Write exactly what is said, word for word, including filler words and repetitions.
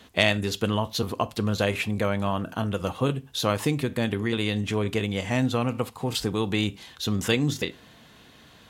and there's been lots of optimization going on under the hood. So I think you're going to really enjoy getting your hands on it. Of course, there will be some things that